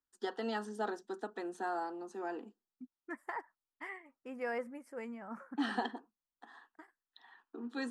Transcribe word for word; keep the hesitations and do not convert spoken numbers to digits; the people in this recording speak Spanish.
Ya tenías esa respuesta pensada, no se vale. Y yo es mi sueño. Pues